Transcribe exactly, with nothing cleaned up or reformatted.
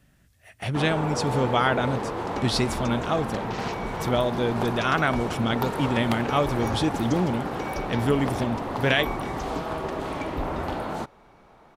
hebben ze helemaal niet zoveel waarde aan het bezit van een auto. Terwijl de, de, de aanname wordt gemaakt dat iedereen maar een auto wil bezitten, jongeren. En we willen liever gewoon bereiken.